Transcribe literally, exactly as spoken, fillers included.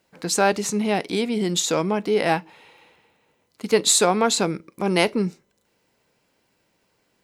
Og så er det sådan her, evighedens sommer, det er, det er den sommer, som, hvor natten